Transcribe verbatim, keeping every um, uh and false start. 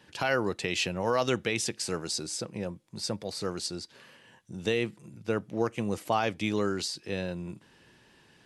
tire rotation or other basic services, you know, simple services. They they're working with five dealers in